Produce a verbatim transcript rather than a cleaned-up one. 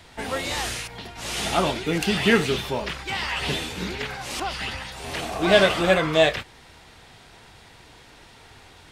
I don't think he gives a fuck. we had a we had a mech.